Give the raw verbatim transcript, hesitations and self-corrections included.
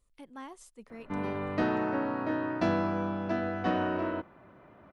At last, the great day.